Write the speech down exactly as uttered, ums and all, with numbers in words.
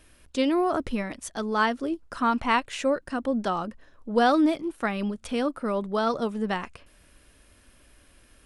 General appearance: a lively, compact, short-coupled dog, well knit in frame with tail curled well over the back.